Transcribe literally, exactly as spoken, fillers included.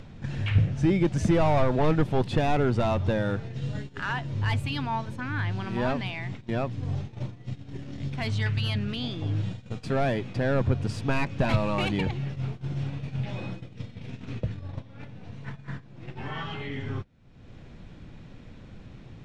So you get to see all our wonderful chatters out there. I, I see them all the time when I'm yep. on there. Yep. Because you're being mean. That's right. Tara put the smack down on you.